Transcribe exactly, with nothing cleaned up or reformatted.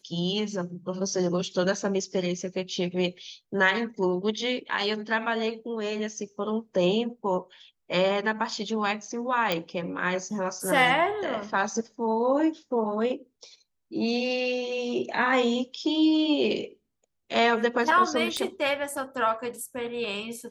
pesquisa, o professor ele gostou dessa minha experiência que eu tive na Include, aí eu trabalhei com ele assim por um tempo, é, na parte de U X e U I, que é mais relacionamento. É, Sério? fácil, foi, foi. E aí que é, depois passou a Realmente mexer. teve essa troca de experiência